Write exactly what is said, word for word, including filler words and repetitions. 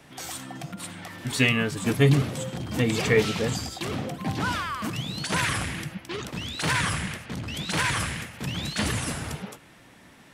I'm saying that's a good thing. Hey, you trade the best.